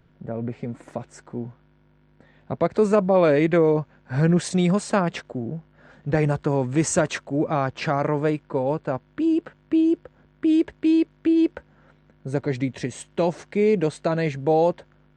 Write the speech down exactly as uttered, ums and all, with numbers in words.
Dal bych jim facku. A pak to zabalej do hnusného sáčku, daj na toho vysačku a čárovej kód a píp, píp, píp, píp, píp. Za každý tři stovky dostaneš bod